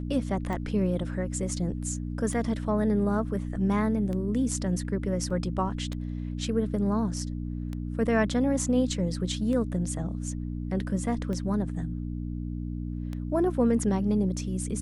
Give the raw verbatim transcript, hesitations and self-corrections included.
If at that period of her existence, Cosette had fallen in love with a man in the least unscrupulous or debauched, she would have been lost, for there are generous natures which yield themselves, and Cosette was one of them. One of woman's magnanimities is